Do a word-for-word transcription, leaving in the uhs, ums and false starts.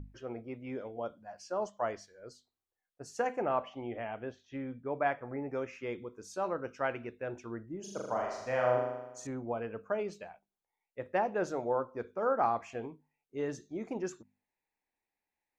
is going to give you and what that sales price is. The second option you have is to go back and renegotiate with the seller to try to get them to reduce the price down to what it appraised at. If that doesn't work, the third option is you can just